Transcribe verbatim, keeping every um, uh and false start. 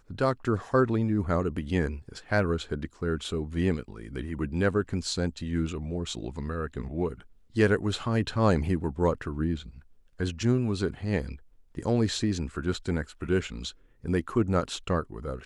The doctor hardly knew how to begin, as Hatteras had declared so vehemently that he would never consent to use a morsel of American wood. Yet it was high time he were brought to reason. As June was at hand, the only season for distant expeditions, and they could not start without